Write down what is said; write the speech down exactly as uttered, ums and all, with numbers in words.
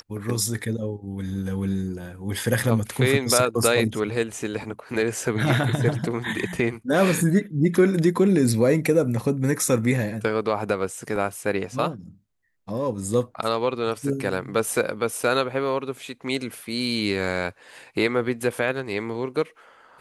والرز كده وال... وال... والفراخ طب لما تكون في فين بقى قصة الدايت الصلصة. والهيلث اللي احنا كنا لسه بنجيب في سيرته من دقيقتين؟ لا بس دي دي كل دي كل اسبوعين كده بناخد بنكسر بيها يعني. تاخد واحدة بس كده على السريع، اه. صح؟ اه بالظبط. انا برضو نفس الكلام، بس بس انا بحب برضو في شيت ميل في آه، يا اما بيتزا فعلا يا اما برجر.